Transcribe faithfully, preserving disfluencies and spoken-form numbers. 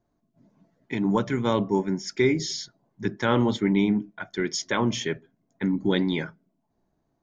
In Waterval-Boven's case, the town was renamed after its township, Emgwenya.